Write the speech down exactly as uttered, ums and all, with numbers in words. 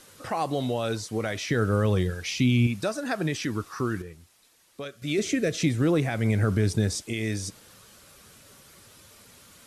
problem was what I shared earlier. She doesn't have an issue recruiting, but the issue that she's really having in her business is